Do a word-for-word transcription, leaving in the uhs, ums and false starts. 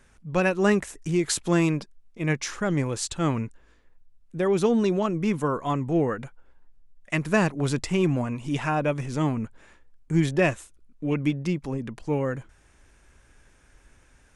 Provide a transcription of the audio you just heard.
But at length he explained, in a tremulous tone, there was only one beaver on board, and that was a tame one he had of his own, whose death would be deeply deplored.